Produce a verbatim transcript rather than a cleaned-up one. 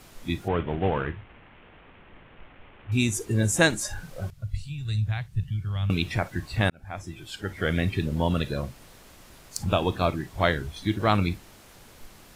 before the Lord. He's, in a sense, appealing back to Deuteronomy chapter ten, a passage of Scripture I mentioned a moment ago, about what God requires. Deuteronomy